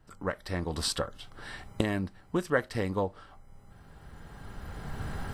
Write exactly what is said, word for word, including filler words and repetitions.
rectangle to start. And with rectangle,